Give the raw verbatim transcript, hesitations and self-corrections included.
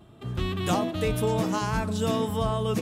Dat ik voor haar zou vallen.